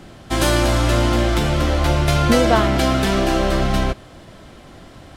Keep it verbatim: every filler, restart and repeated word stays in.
Move on.